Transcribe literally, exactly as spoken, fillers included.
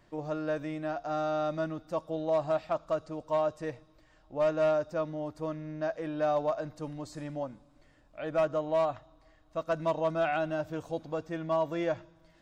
أيها الذين آمنوا اتقوا الله حق تقاته ولا تموتن إلا وأنتم مسلمون. عباد الله، فقد مر معنا في الخطبة الماضية